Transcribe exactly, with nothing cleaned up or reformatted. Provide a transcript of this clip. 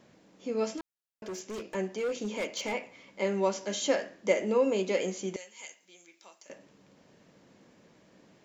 He was not able to sleep until he had checked and was assured that no major incident had been reported.